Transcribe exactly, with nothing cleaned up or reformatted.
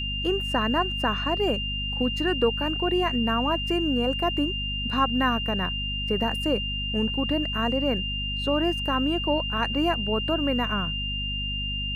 ᱤᱧ ᱥᱟᱱᱟᱢ ᱥᱟᱦᱟᱨ ᱨᱮ ᱠᱷᱩᱪᱨᱟᱹ ᱫᱳᱠᱟᱱ ᱠᱚ ᱨᱮᱭᱟᱜ ᱱᱟᱶᱟ ᱪᱮᱱ ᱧᱮᱞ ᱠᱟᱛᱮᱧ ᱵᱷᱟᱵᱽᱱᱟ ᱟᱠᱟᱱᱟ ᱪᱮᱫᱟᱜ ᱥᱮ ᱩᱱᱠᱩ ᱴᱷᱮᱱ ᱟᱞᱮᱨᱮᱱ ᱥᱚᱨᱮᱥ ᱠᱟᱹᱢᱤᱭᱟᱹ ᱠᱚ ᱟᱫ ᱨᱮᱭᱟᱜ ᱵᱚᱛᱚᱨ ᱢᱮᱱᱟᱜᱼᱟ ᱾